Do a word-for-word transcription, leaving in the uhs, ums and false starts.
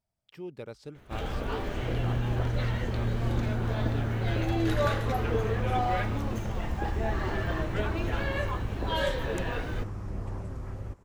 چھُ دراصل فارسی